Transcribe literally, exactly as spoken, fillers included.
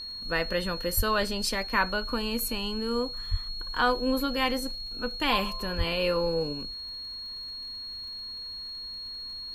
vai para João Pessoa, a gente acaba conhecendo alguns lugares perto, né? Eu